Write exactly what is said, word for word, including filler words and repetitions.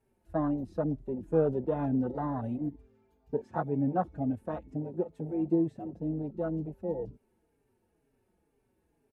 find something further down the line that's having a knock-on effect, and we've got to redo something we've done before.